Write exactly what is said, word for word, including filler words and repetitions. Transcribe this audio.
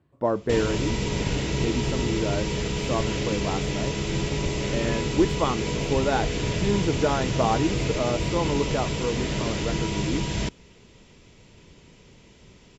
Barbarity. Maybe some of you guys saw them play last night. And Witch Vomit before that. Tunes of Dying Bodies. Uh, still on the lookout for a Witch Vomit record release.